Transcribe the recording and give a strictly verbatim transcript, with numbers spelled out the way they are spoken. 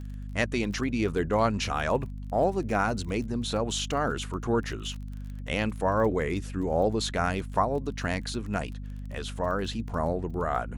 At the entreaty of their dawn-child, all the gods made themselves stars for torches, and far away through all the sky followed the tracks of night, as far as he prowled abroad.